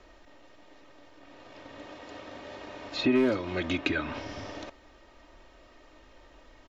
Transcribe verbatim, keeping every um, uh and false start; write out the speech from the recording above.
сериал магикян.